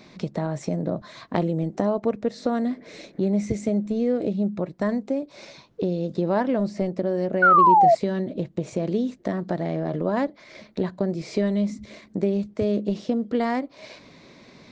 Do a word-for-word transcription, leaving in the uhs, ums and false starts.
que estaba siendo alimentado por personas, y en ese sentido es importante eh, llevarlo a un centro de rehabilitación especialista para evaluar las condiciones de este ejemplar.